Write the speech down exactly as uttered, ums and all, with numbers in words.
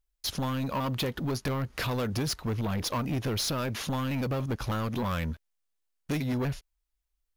flying object was dark-colored disk with lights on either side flying above the cloud line. The U F